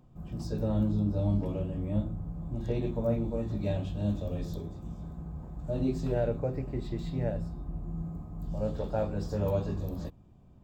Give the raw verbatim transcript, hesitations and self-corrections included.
چون صدا هنوز اون زمان بالا نمیاد، این خیلی کمک میکنه تو گرم شدن تارهای صوتی. بعد یک سری حرکات کششی هست حالا تا قبل استراحتتون